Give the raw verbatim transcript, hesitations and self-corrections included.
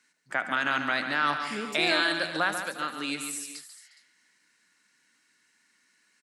Got mine on right now. Me too. And last but not least,